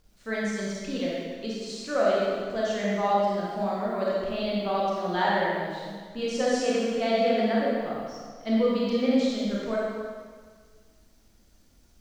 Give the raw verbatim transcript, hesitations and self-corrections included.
For instance, Peter, is destroyed if the pleasure involved in the former or the pain involved in the latter emotion be associated with the idea of another cause, and will be diminished in proportion.